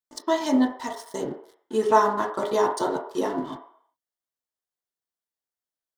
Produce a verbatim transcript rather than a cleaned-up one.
Sut mae hyn yn perthyn i ran agoriadol y piano?